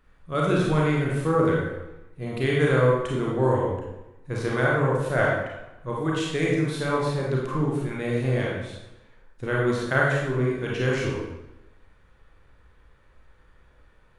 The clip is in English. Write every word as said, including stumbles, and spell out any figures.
Others went even further and gave it out to the world as a matter of fact, of which they themselves had the proof in their hands, that I was actually a Jesuit.